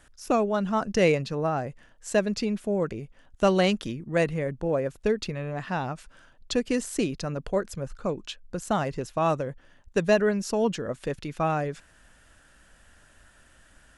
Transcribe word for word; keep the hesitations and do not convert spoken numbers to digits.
So one hot day in July, seventeen forty, the lanky, red-haired boy of thirteen and a half took his seat on the Portsmouth coach beside his father, the veteran soldier of fifty-five.